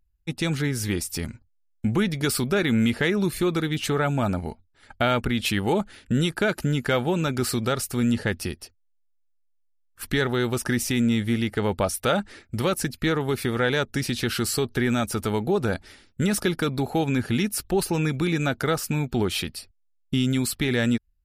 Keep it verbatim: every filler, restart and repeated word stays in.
и тем же известием. Быть государем Михаилу Федоровичу Романову, а при чего никак никого на государство не хотеть. В первое воскресенье Великого Поста, двадцать первого февраля тысяча шестьсот тринадцатого года, несколько духовных лиц посланы были на Красную площадь, и не успели они